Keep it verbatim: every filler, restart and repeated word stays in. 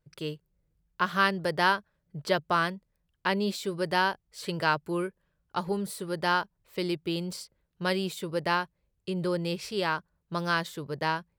ꯀꯦ ꯑꯍꯥꯟꯕꯗ ꯖꯄꯥꯟ, ꯑꯅꯤꯁꯨꯕꯗ ꯁꯤꯡꯒꯥꯄꯨꯔ, ꯑꯍꯨꯝꯁꯨꯕꯗ ꯐꯤꯂꯤꯄꯤꯟꯁ, ꯃꯔꯤꯁꯨꯕꯗ ꯏꯟꯗꯣꯅꯦꯁꯤꯌꯥ, ꯃꯉꯥꯁꯨꯕꯗ